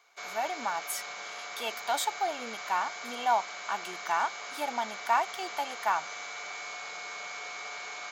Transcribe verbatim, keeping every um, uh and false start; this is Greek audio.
very much. Και εκτός από ελληνικά μιλώ αγγλικά, γερμανικά και ιταλικά.